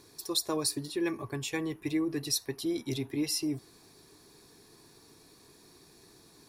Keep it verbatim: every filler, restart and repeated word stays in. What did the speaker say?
Человечество стало свидетелем окончания периода деспотии и репрессий в